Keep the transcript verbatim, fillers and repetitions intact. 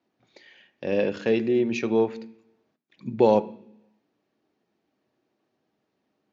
خیلی میشه گفت با